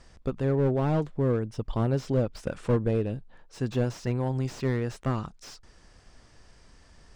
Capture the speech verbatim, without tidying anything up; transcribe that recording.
but there were wild words upon his lips that forbade it, suggesting only serious thoughts.